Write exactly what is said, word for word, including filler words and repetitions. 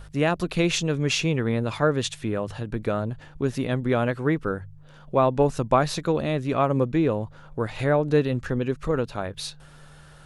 The application of machinery in the harvest field had begun with the embryonic reaper, while both the bicycle and the automobile were heralded in primitive prototypes.